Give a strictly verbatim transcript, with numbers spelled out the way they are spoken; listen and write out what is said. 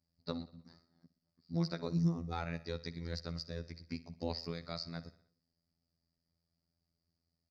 Mutta muistaako ihan väärin, että jotenkin myös tämmöistä jotenkin pikkupossujen kanssa näitä